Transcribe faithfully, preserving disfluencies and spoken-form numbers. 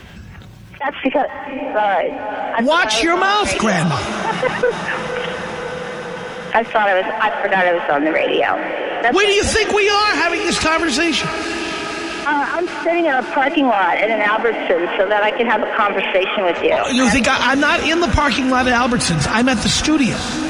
That's because, sorry. I Watch your mouth, Grandma. I thought I was, I forgot I was on the radio. That's Where do you think we are having this conversation? Uh, I'm sitting in a parking lot at an Albertsons so that I can have a conversation with you. You think I, I'm not in the parking lot at Albertsons. I'm at the studio.